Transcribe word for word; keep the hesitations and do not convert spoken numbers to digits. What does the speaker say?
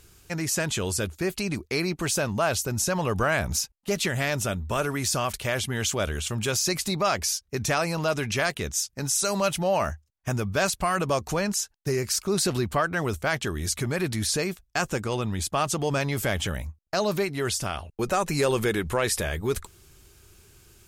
and essentials at fifty to eighty percent less than similar brands. Get your hands on buttery soft cashmere sweaters from just sixty bucks, Italian leather jackets, and so much more. And the best part about Quince, they exclusively partner with factories committed to safe, ethical, and responsible manufacturing. Elevate your style without the elevated price tag with